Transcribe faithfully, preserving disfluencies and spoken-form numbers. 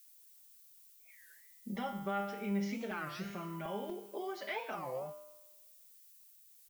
Dat bart yn 'e sitewaasje fan no oars ek al.